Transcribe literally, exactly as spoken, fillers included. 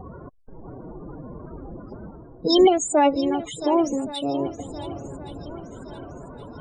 Имя Савина что означает?